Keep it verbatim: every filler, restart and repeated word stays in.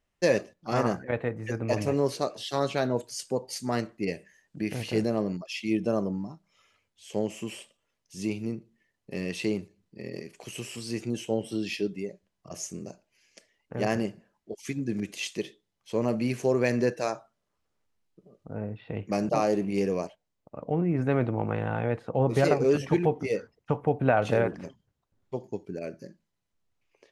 Evet, Ha, aynen. evet evet izledim onu da. Eternal Su- Sunshine of the Spotless Mind diye bir Evet evet. şeyden alınma, şiirden alınma. Sonsuz zihnin e, şeyin e, kusursuz zihnin sonsuz ışığı diye aslında. Evet evet. Yani o film de müthiştir. Sonra V for Vendetta Ee, şey. bende O, ayrı bir yeri var. onu izlemedim ama ya. Evet. O O bir şey ara çok çok, özgürlük pop diye çok popülerdi evet. çevirdiler. Çok popülerdi.